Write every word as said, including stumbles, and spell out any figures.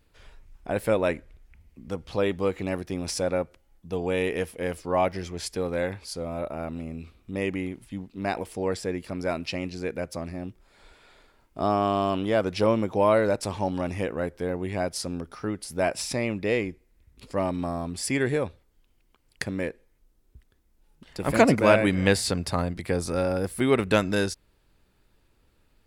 I felt like the playbook and everything was set up the way if, if Rodgers was still there. So, I, I mean, maybe if you Matt LaFleur said he comes out and changes it, that's on him. Um, yeah, the Joey McGuire, that's a home run hit right there. We had some recruits that same day from um, Cedar Hill commit. I'm kind of glad we missed some time because uh, if we would have done this